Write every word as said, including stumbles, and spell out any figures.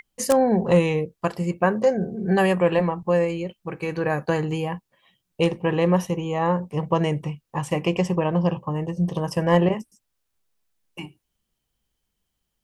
Es un eh, participante, no había problema, puede ir porque dura todo el día. El problema sería que un ponente, o sea que hay que asegurarnos de los ponentes internacionales. Sí.